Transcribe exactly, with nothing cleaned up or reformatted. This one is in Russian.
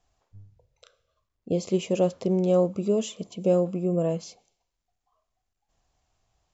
если еще раз ты меня убьешь я тебя убью мразь